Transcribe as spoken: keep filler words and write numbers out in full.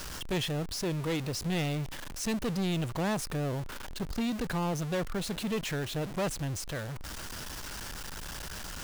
Bishops, in great dismay, sent the Dean of Glasgow to plead the cause of their persecuted church at Westminster.